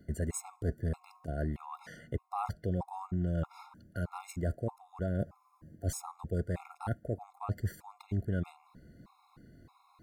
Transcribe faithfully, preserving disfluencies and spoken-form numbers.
mezza di sempre per dettaglio e partono con analisi di acqua pura, passando poi per acqua con qualche fonte di inquinamento.